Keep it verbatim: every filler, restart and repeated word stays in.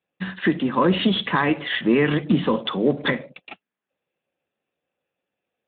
für die Häufigkeit schwerer Isotope.